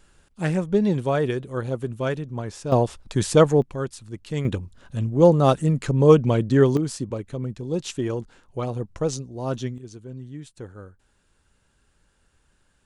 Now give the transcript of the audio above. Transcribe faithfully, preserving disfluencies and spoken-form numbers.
I have been invited, or have invited myself, to several parts of the kingdom, and will not incommode my dear Lucy by coming to Lichfield while her present lodging is of any use to her.